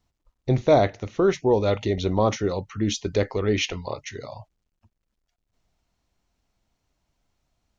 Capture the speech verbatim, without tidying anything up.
In fact, the first World Outgames in Montreal produced the Declaration of Montreal.